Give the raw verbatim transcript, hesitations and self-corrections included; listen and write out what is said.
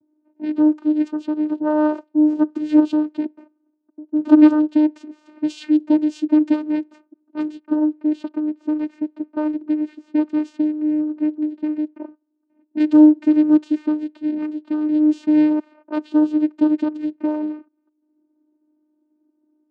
Et donc, il faut savoir, on a plusieurs enquêtes. Une première enquête est suite à des sites internet indiquant que certaines personnes n'acceptent pas les bénéficiaires de la C M U ou des ministères de l'État. Et donc, les motifs indiqués indiquent en ligne, c'est absence de lecteur de carte vitale,